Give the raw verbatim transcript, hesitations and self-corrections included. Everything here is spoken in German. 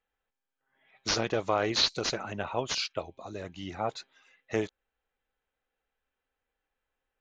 Seit er weiß, dass er eine Hausstauballergie hat, hält